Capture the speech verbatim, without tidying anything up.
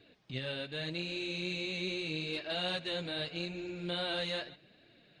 يا بني آدم إما يأتي